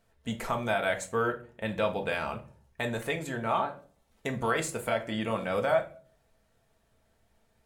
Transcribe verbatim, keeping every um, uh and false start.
become that expert and double down. And the things you're not, embrace the fact that you don't know that.